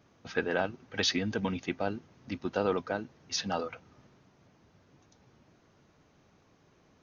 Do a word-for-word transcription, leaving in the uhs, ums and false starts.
Federal, presidente municipal, diputado local y senador.